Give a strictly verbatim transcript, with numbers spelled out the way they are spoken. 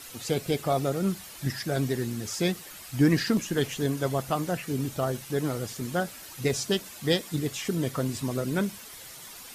S T K'ların güçlendirilmesi, dönüşüm süreçlerinde vatandaş ve müteahhitlerin arasında destek ve iletişim mekanizmalarının